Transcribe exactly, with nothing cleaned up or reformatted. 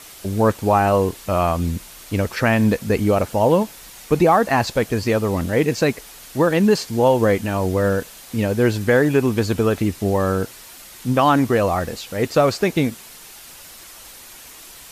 worthwhile, um, you know, trend that you ought to follow. But the art aspect is the other one, right? It's like, we're in this lull right now where, you know, there's very little visibility for non-Grail artists, right? So I was thinking,